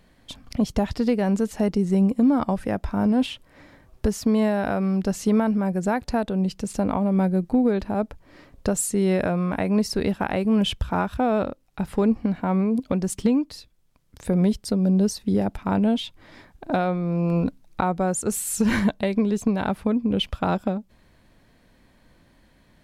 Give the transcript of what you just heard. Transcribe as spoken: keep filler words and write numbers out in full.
Ich dachte die ganze Zeit, die singen immer auf Japanisch, bis mir ähm, das jemand mal gesagt hat und ich das dann auch nochmal gegoogelt habe, dass sie ähm, eigentlich so ihre eigene Sprache erfunden haben. Und es klingt für mich zumindest wie Japanisch, ähm, aber es ist eigentlich eine erfundene Sprache.